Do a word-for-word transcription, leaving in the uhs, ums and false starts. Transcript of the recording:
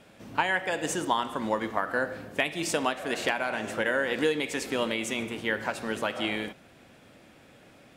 Hi Erica, this is Lon from Warby Parker. Thank you so much for the shout out on Twitter. It really makes us feel amazing to hear customers like you.